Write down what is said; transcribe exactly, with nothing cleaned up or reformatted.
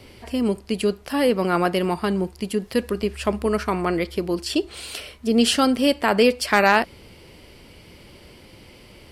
মুক্তিযোদ্ধা এবং আমাদের মহান মুক্তিযুদ্ধের প্রতি সম্পূর্ণ সম্মান রেখে বলছি যে নিঃসন্দেহে তাদের ছাড়া